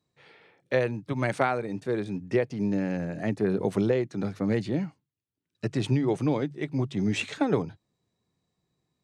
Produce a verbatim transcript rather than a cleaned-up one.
En toen mijn vader in twintig dertien uh, eind twintig overleed, toen dacht ik van, weet je, het is nu of nooit, ik moet die muziek gaan doen.